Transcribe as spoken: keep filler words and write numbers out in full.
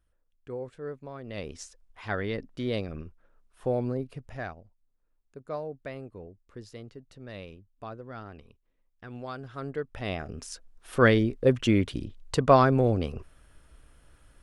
daughter of my niece, Harriet D'Enghien, formerly Capel, the gold bangle presented to me by the Rani, and one hundred pounds free of duty to buy mourning.